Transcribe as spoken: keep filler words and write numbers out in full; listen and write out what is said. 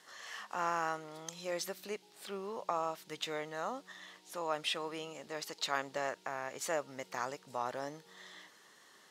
Um, here's the flip through of the journal. So I'm showing there's a charm that uh, it's a metallic button.